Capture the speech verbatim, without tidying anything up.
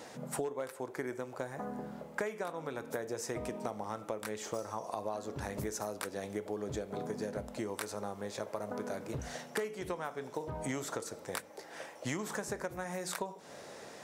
Four by four के rhythm का है। कई गानों में लगता है जैसे कितना महान परमेश्वर, हम आवाज़ उठाएंगे, साज बजाएंगे, बोलो जय मिलकर जय, रब की होवे सना हमेशा, परम पिता की। कई गीतों में आप इनको यूज़ कर सकते हैं। यूज़ कैसे करना है इसको,